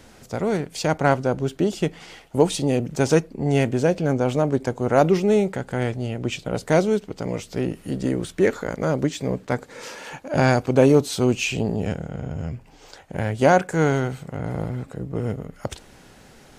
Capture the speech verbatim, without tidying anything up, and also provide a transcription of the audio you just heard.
Второе, вся правда об успехе вовсе не обязательно, не обязательно должна быть такой радужной, как они обычно рассказывают, потому что идея успеха, она обычно вот так э, подается очень э, ярко, э, как бы